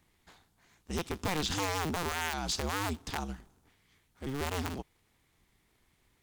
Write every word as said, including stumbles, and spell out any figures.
He could put his hand over her eye and say, all right, Tyler, are you ready? I'm